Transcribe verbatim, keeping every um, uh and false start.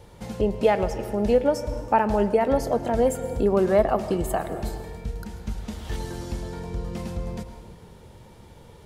limpiarlos y fundirlos para moldearlos otra vez y volver a utilizarlos.